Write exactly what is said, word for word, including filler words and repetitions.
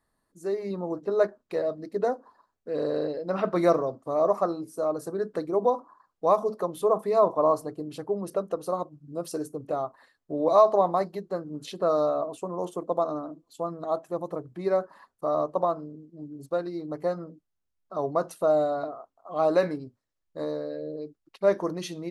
زي ما قلت لك قبل كده، آه، انا بحب اجرب، فهروح على على سبيل التجربه، وهاخد كام صوره فيها وخلاص، لكن مش هكون مستمتع بصراحه بنفس الاستمتاع. واه طبعا معاك جدا، شتاء اسوان والاقصر، طبعا انا اسوان قعدت فيها فتره كبيره، فطبعا بالنسبه لي مكان او مدفع عالمي. آه، كفايه كورنيش النيل.